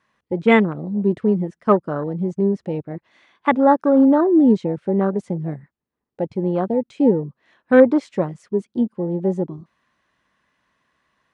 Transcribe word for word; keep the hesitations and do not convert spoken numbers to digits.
The General, between his cocoa and his newspaper, had luckily no leisure for noticing her, but to the other two, her distress was equally visible.